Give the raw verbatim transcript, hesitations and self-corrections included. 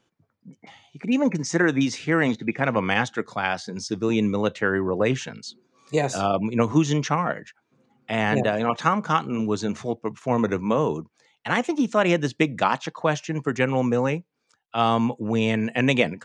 you could even consider these hearings to be kind of a masterclass in civilian-military relations. Yes. Um, you know, who's in charge? And, yeah. uh, you know, Tom Cotton was in full performative mode. And I think he thought he had this big gotcha question for General Milley. Um, when, and again,